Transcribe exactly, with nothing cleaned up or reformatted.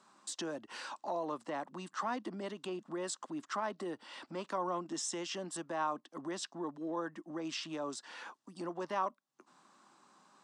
Stood all of that. We've tried to mitigate risk. We've tried to make our own decisions about risk-reward ratios, you know, without